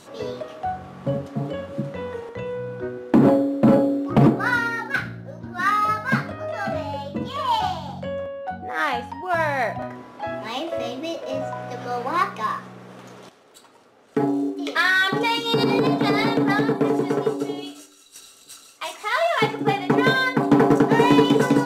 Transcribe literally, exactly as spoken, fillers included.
Nice work. My favorite is the guaca. I'm playing in the drum from Christmas Street. I tell you I can play the drums.